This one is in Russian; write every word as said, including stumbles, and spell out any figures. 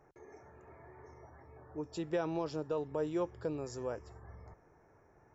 у тебя можно долбоебка назвать